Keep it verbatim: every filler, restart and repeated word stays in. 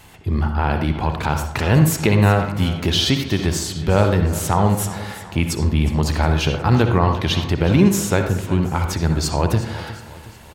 Im A R D-Podcast Grenzgänger, die Geschichte des Berlin Sounds, geht es um die musikalische Underground-Geschichte Berlins seit den frühen achtzigern bis heute.